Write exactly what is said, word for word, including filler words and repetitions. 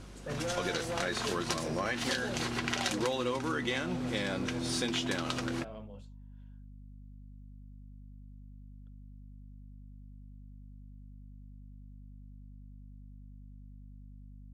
I'll get a nice horizontal line here. You roll it over again and cinch down on it.